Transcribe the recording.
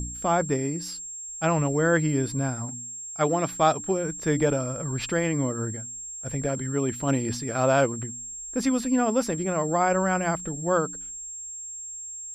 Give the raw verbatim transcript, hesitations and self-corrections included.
five days. I don't know where he is now. I want to fi- put, to get a, a restraining order again. I think that'd be really funny to see how that would be. Because he was, you know, listen, if you're going to ride around after work